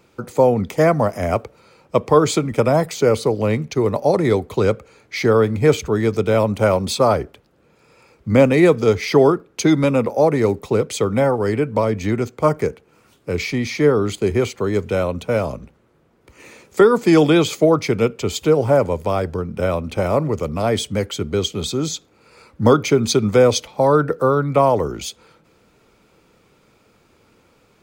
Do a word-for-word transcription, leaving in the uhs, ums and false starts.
smartphone camera app, a person can access a link to an audio clip sharing history of the downtown site. Many of the short, two-minute audio clips are narrated by Judith Puckett as she shares the history of downtown. Fairfield is fortunate to still have a vibrant downtown with a nice mix of businesses. Merchants invest hard-earned dollars